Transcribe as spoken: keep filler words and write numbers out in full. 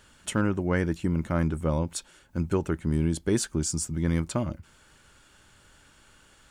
turn of the way that humankind developed and built their communities basically since the beginning of time.